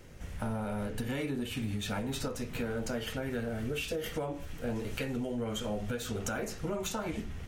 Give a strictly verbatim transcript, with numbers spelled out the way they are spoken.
Uh, de reden dat jullie hier zijn is dat ik uh, een tijdje geleden uh, Josje tegenkwam. En ik ken de Monroe's al best wel een tijd. Hoe lang bestaan jullie?